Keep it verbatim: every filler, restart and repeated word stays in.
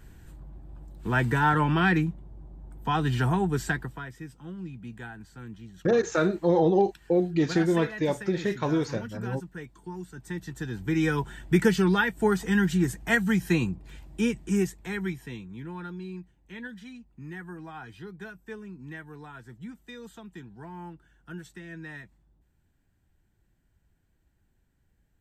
Like God Almighty, Father Jehovah sacrificed his only begotten son Jesus Christ. Ve sen o, onu o geçirdiğin vakitte yaptığın şey kalıyor senden. I want you guys to pay close attention to this video because your life force energy is everything. It is everything. You know what I mean? Energy never lies. Your gut feeling never lies. If you feel something wrong, understand that